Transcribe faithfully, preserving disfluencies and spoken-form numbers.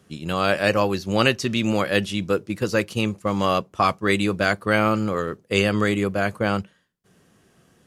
You know, I, I'd always wanted to be more edgy, but because I came from a pop radio background or A M radio background,